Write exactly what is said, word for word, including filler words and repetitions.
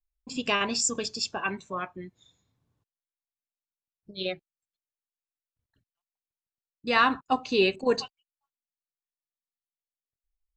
irgendwie gar nicht so richtig beantworten. Nee. Ja, okay, gut.